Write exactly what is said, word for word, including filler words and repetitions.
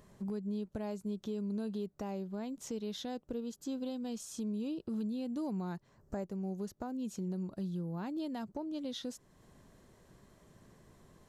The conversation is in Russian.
Годние праздники многие тайваньцы решают провести время с семьей вне дома, поэтому в исполнительном юане напомнили шесть